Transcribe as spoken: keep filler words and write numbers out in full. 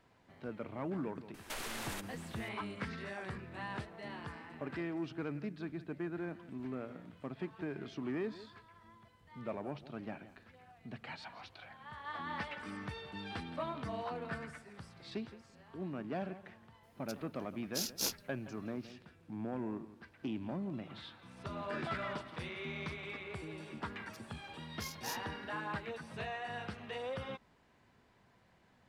de Raül Ortiz. Perquè us garantitza aquesta pedra la perfecta solidesa de la vostra llar, de casa vostra. Sí, una llar per a tota la vida ens uneix molt i molt més.